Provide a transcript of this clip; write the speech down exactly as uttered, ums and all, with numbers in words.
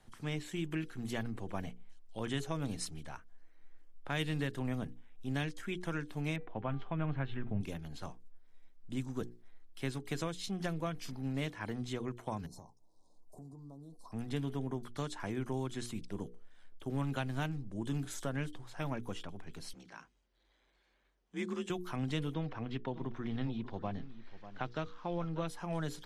식품의 수입을 금지하는 법안에 어제 서명했습니다. 바이든 대통령은 이날 트위터를 통해 법안 서명 사실을 공개하면서 미국은 계속해서 신장과 중국 내 다른 지역을 포함해서 공급망이 강제노동으로부터 자유로워질 수 있도록 동원 가능한 모든 수단을 사용할 것이라고 밝혔습니다. 위구르족 강제노동 방지법으로 불리는 이 법안은 각각 하원과 상원에서